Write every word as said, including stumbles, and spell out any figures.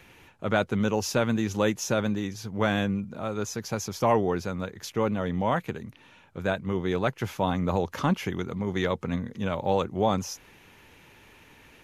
about the middle seventies, late seventies, when uh, the success of Star Wars and the extraordinary marketing of that movie, electrifying the whole country with a movie opening, you know, all at once.